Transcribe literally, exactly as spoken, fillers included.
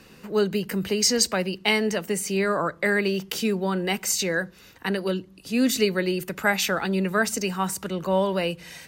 will be completed by the end of this year or early Q one next year, and it will hugely relieve the pressure on University Hospital Galway